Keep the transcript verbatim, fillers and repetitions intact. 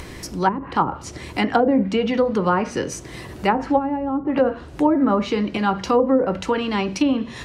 laptops, and other digital devices. That's why I authored a board motion in October of twenty nineteen